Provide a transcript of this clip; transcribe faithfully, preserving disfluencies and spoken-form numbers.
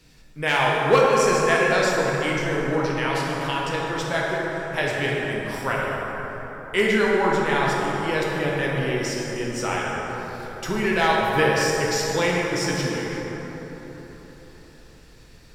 Now, what this has netted us from an Adrian Wojnarowski content perspective has been incredible. Adrian Wojnarowski, E S P N N B A insider, tweeted out this explaining the situation.